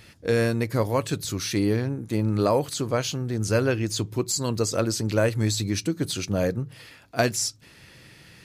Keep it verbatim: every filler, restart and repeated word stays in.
eine Karotte zu schälen, den Lauch zu waschen, den Sellerie zu putzen und das alles in gleichmäßige Stücke zu schneiden, als